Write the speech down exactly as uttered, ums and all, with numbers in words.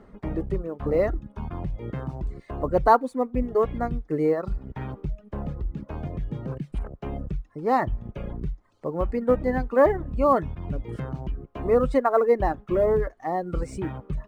Pindutin mo yung clear. Pagkatapos mapindot ng clear, ayan. Pag mapindot niya ng clear, yun. Meron siya nakalagay na clear and receipt.